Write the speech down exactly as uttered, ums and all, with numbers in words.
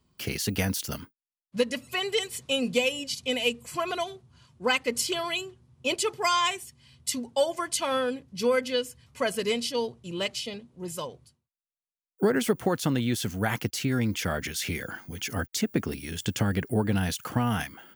case against them. The defendants engaged in a criminal racketeering enterprise to overturn Georgia's presidential election result. Reuters reports on the use of racketeering charges here, which are typically used to target organized crime.